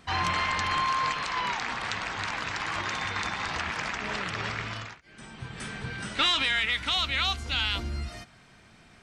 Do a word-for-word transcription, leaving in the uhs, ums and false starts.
Colby right here, Colby, old style.